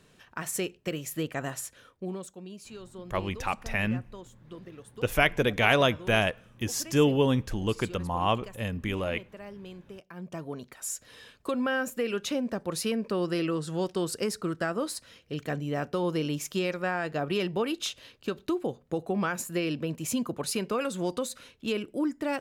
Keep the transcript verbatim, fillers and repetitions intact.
Hace tres décadas, unos comicios donde probably top ten. The fact that a guy like that is still willing to look at the mob and be like, antagónicas. Con más del ochenta por ciento de los votos escrutados, el candidato de la izquierda, Gabriel Boric, que obtuvo poco más del veinticinco por ciento de los votos, y el ultra